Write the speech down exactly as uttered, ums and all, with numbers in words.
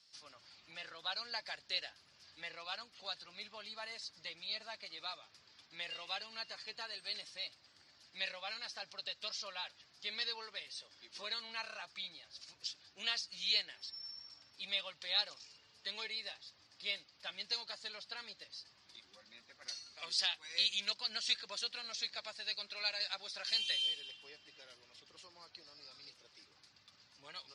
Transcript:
Me robaron la cartera. Me robaron cuatro mil bolívares de mierda que llevaba. Me robaron una tarjeta del B N C. Me robaron hasta el protector solar. ¿Quién me devuelve eso? Fueron unas rapiñas, unas hienas. Y me golpearon. Tengo heridas. ¿Quién? ¿También tengo que hacer los trámites? Igualmente para... O sea, puede... y, y no, no sois, vosotros no sois capaces de controlar a, a vuestra gente. Mire, les voy a explicar algo. Nosotros somos aquí una unidad administrativa. Bueno,